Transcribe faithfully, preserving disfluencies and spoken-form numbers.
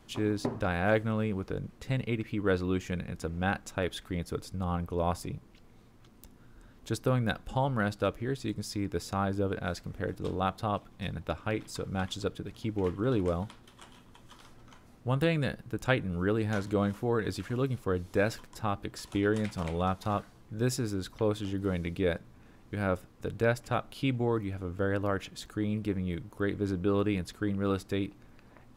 inches diagonally with a ten eighty p resolution. It's a matte type screen, so it's non-glossy. Just throwing that palm rest up here so you can see the size of it as compared to the laptop and the height, so it matches up to the keyboard really well. One thing that the Titan really has going for it is if you're looking for a desktop experience on a laptop, this is as close as you're going to get. You have the desktop keyboard, you have a very large screen giving you great visibility and screen real estate,